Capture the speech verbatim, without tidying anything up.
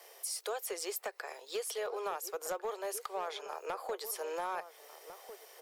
Ситуация здесь такая. Если у нас водозаборная скважина находится на